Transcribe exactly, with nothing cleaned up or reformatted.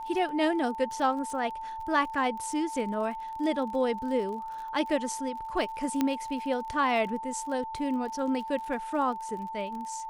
He don't know no good songs like Black-Eyed Susan or Little Boy Blue. I go to sleep quick 'cause he makes me feel tired with his slow tune what's only good for frogs and things.